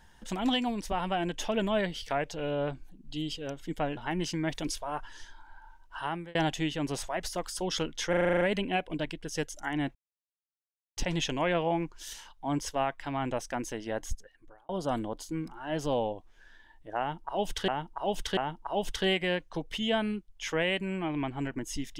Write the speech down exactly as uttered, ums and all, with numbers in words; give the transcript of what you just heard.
Von Anregungen, und zwar haben wir eine tolle Neuigkeit, äh, die ich äh, auf jeden Fall heimlichen möchte, und zwar haben wir natürlich unsere Swipestock Social Trading App, und da gibt es jetzt eine technische Neuerung, und zwar kann man das Ganze jetzt im Browser nutzen. Also ja, Aufträge, Aufträge, Aufträge kopieren, traden, also man handelt mit C F